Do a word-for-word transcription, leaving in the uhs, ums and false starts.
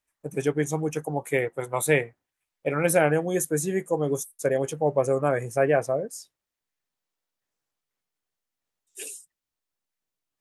Entonces yo pienso mucho como que, pues no sé, en un escenario muy específico me gustaría mucho como pasar una vejez allá, ¿sabes?